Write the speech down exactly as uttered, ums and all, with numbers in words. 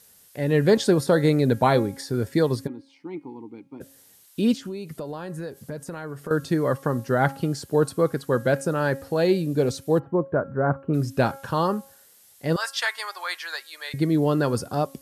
And eventually we'll start getting into bye weeks, so the field is going to shrink a little bit. But each week, the lines that Betts and I refer to are from DraftKings Sportsbook. It's where Betts and I play. You can go to sportsbook dot draftkings dot com. And let's check in with a wager that you made. Give me one that was up